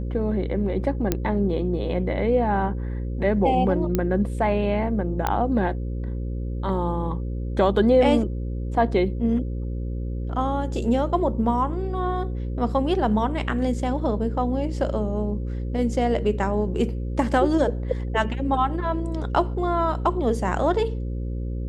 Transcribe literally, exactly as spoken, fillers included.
Trưa thì em nghĩ chắc mình ăn nhẹ nhẹ để ờ, để bụng Xe đúng mình không? mình lên xe mình đỡ mệt. Ờ, Trời tự nhiên Ê, em sao chị? ừ. Ờ, chị nhớ có một món ờ, nhưng mà không biết là món này ăn lên xe có hợp hay không ấy, sợ lên xe lại bị tàu bị tàu tháo rượt, là cái món um, ốc ờ, ốc nhồi sả ớt ấy.